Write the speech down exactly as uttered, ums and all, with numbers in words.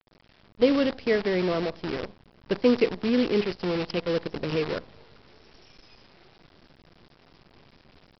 they would appear very normal to you. But things get really interesting when you take a look at the behavior.